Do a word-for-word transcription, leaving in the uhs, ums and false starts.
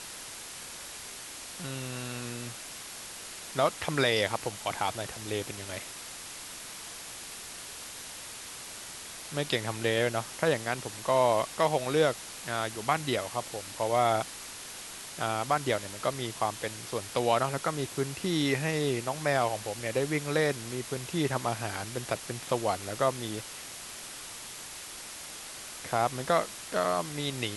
อืมแล้วทำเลครับผมขอถามหน่อยทำเลเป็นยังไงไม่เก่งทำเลเลยเนาะถ้าอย่างนั้นผมก็ก็คงเลือกอ่าอยู่บ้านเดี่ยวครับผมเพราะว่าอ่าบ้านเดี่ยวเนี่ยมันก็มีความเป็นส่วนตัวเนาะแล้วก็มีพื้นที่ให้น้องแมวของผมเนี่ยได้วิ่งเล่นมีพื้นที่ทำอาหารเป็นสัดเป็นส่วนแล้วก็มีครับมันก็ก็มีหนี